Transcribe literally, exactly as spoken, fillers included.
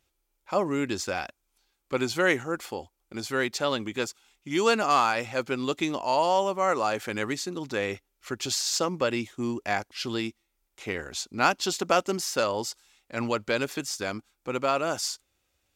How rude is that? But it's very hurtful and it's very telling, because you and I have been looking all of our life and every single day for just somebody who actually cares, not just about themselves and what benefits them, but about us.